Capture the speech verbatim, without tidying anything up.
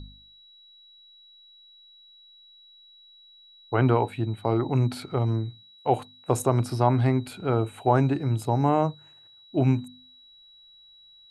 Freunde auf jeden Fall und, ähm, auch was damit zusammenhängt, äh, Freunde im Sommer, um